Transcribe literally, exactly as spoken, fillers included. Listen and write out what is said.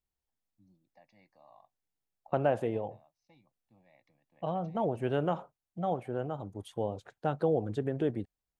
你的这个宽带费用。费用，对对对，啊，那我觉得那那我觉得那很不错，但跟我们这边对比，